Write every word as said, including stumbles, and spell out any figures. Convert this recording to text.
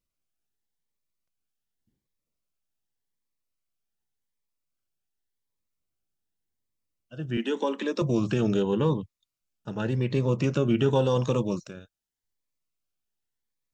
अरे video call के लिए तो बोलते होंगे वो लोग। हमारी मीटिंग होती है तो वीडियो कॉल ऑन करो बोलते हैं।